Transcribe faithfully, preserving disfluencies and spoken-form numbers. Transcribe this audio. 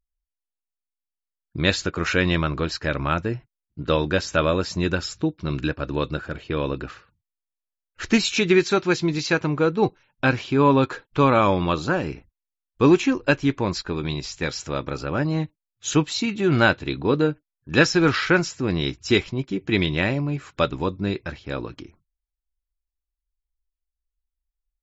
Место крушения монгольской армады долго оставалось недоступным для подводных археологов. В тысяча девятьсот восьмидесятом году археолог Торао Мозаи получил от японского министерства образования субсидию на три года для совершенствования техники, применяемой в подводной археологии.